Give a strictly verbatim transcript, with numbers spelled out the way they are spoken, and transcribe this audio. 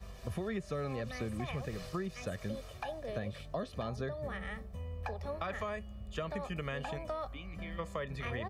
Before we get started on the episode, we just want to take a brief second to thank our sponsor, Hi-Fi, jumping through dimensions, being the hero fighting to create